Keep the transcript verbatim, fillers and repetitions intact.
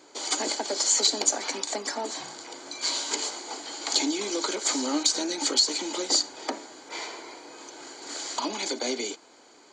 like other decisions I can think of. Can you look at it from where I'm standing for a second, please? I want to have a baby.